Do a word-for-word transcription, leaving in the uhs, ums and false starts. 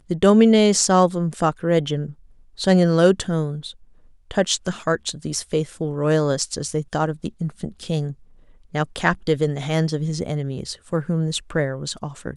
The Domine Salvum Fac Regem, sung in low tones, touched the hearts of these faithful royalists as they thought of the infant king, now captive in the hands of his enemies, for whom this prayer was offered.